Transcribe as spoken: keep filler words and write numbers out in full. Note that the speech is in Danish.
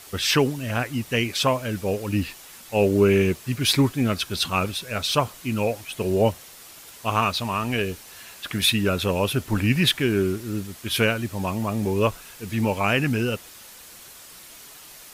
situation er i dag så alvorlig, og øh, de beslutninger, der skal træffes, er så enormt store, og har så mange, øh, skal vi sige, altså også politisk øh, besværlige på mange, mange måder. Vi må regne med, at